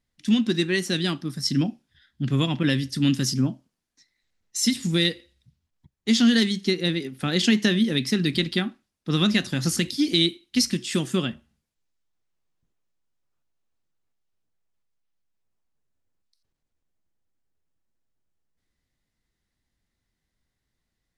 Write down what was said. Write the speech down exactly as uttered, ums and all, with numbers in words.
tout le monde peut déballer sa vie un peu facilement. On peut voir un peu la vie de tout le monde facilement. Si tu pouvais échanger, la vie de, avec, enfin, échanger ta vie avec celle de quelqu'un pendant vingt-quatre heures, ça serait qui et qu'est-ce que tu en ferais?